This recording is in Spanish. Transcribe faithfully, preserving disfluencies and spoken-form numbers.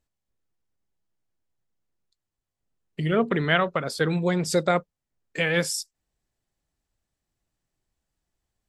Y creo que lo primero para hacer un buen setup es